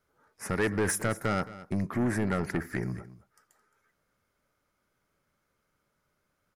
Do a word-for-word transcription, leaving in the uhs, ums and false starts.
Sarebbe stata inclusa in altri film.